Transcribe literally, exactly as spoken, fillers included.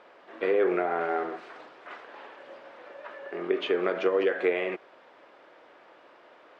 è una, invece è una gioia che è